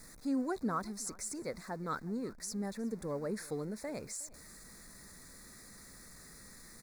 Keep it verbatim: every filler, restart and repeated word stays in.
He would not have succeeded had not Mewks met her in the doorway full in the face.